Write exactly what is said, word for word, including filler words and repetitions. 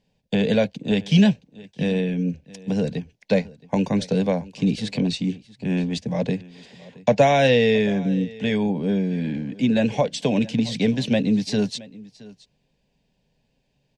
øh, eller øh, Kina, øh, hvad hedder det, da Hongkong stadig var kinesisk, kan man sige, øh, hvis det var det. Og der øh, blev øh, en eller anden højtstående kinesisk embedsmand inviteret